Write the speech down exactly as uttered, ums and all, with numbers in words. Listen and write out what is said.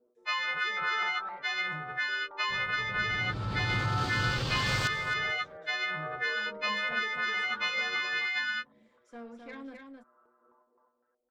So here on the